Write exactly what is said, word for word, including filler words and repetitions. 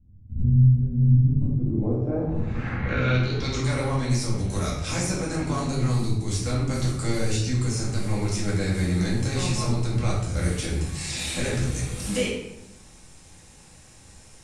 Foarte frumoase. Pentru care oamenii s-au bucurat. Hai să vedem cu Underground-ul Booster, pentru că știu că se întâmplă o mulțime de evenimente uh-huh. și s-au întâmplat recent. Repede. De